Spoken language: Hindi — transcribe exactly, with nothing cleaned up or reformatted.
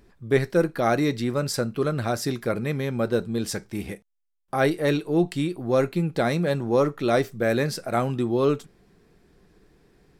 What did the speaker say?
बेहतर कार्य जीवन संतुलन हासिल करने में मदद मिल सकती है। आई एल ओ की working time and work life balance around the world